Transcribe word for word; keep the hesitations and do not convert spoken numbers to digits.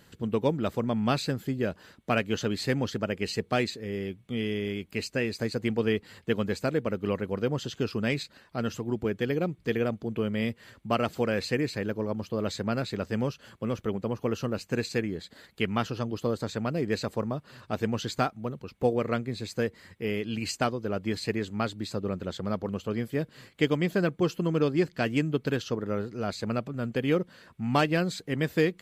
punto com, la forma más sencilla para que os avisemos y para que sepáis eh, eh, que está, estáis a tiempo de, de contestarle, para que lo recordemos, es que os unáis a nuestro grupo de Telegram, telegram punto me barra fuera de series, ahí la colgamos todas las semanas y la hacemos, bueno, os preguntamos cuáles son las tres series que más os han gustado esta semana y de esa forma hacemos esta, bueno, pues Power Rankings, este eh, listado de las diez series más vistas durante la semana por nuestra audiencia, que comienza en el puesto número diez, cayendo tres sobre la, la semana anterior, Mayans M C,